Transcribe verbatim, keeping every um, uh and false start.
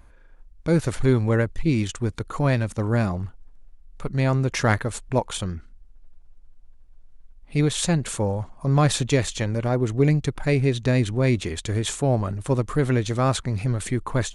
both of whom were appeased with the coin of the realm, put me on the track of Bloxham. He was sent for on my suggestion that I was willing to pay his day's wages to his foreman for the privilege of asking him a few questions